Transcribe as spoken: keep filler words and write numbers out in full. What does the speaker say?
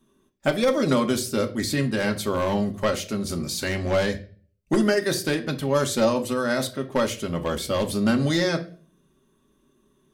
Have you ever noticed that we seem to answer our own questions in the same way? We make a statement to ourselves or ask a question of ourselves, and then we answer.